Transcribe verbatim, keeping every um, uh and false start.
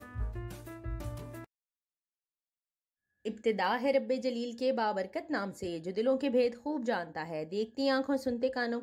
इब्तिदा है रब्बे जलील के बाबरकत नाम से, जो दिलों के भेद खूब जानता है, देखती आंखों सुनते कानों